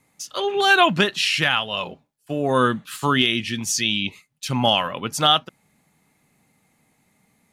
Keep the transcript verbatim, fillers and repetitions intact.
a little bit shallow for free agency tomorrow. It's not the